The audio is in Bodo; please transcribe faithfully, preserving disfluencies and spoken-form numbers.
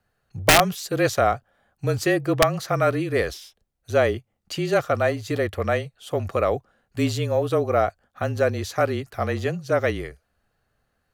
बाम्प्स रेसा मोनसे गोबां-सानारि रेस जाय थिजाखानाय जिरायथ'नाय समफोराव दैजिङाव जावग्रा हानजानि सारि थानायजों जागायो।